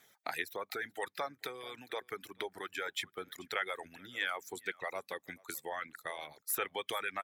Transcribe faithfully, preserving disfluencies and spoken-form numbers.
Da, este o dată importantă, nu doar pentru Dobrogea, ci pentru întreaga Românie. A fost declarată acum câțiva ani ca sărbătoare